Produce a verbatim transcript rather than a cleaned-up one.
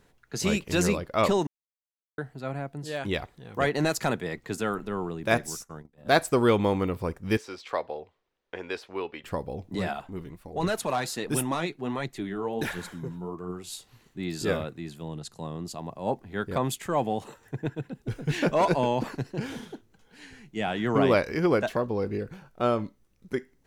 Because he like, does he like, oh. kill. Is that what happens? Yeah. Yeah. yeah. Right, and that's kind of big because they're they're a really that's, big recurring bad. That's the real moment of like this is trouble, and this will be trouble. Yeah. Like, moving forward. Well, and that's what I say this... when my when my two year old just murders these yeah. uh, these villainous clones. I'm like, oh, here yeah. comes trouble. uh oh. Yeah, you're right. Who let, who let that... trouble in here? Um, the